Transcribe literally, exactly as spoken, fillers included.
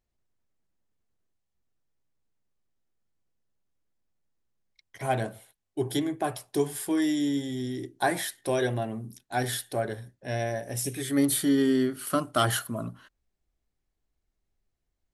Cara, o que me impactou foi a história, mano. A história. É, é simplesmente fantástico, mano.